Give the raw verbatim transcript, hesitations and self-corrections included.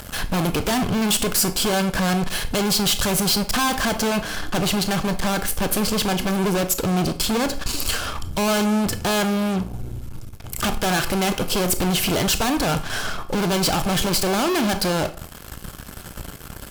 meine Gedanken ein Stück sortieren kann. Wenn ich einen stressigen Tag hatte, habe ich mich nachmittags tatsächlich manchmal hingesetzt und meditiert und ähm, habe danach gemerkt, okay, jetzt bin ich viel entspannter. Oder wenn ich auch mal schlechte Laune hatte,